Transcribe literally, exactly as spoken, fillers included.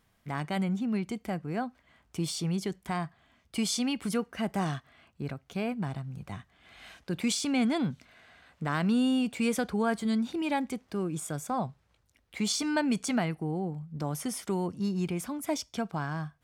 나가는 힘을 뜻하고요. 뒷심이 좋다, 뒷심이 부족하다 이렇게 말합니다. 또 뒷심에는 남이 뒤에서 도와주는 힘이란 뜻도 있어서 뒷심만 믿지 말고 너 스스로 이 일을 성사시켜봐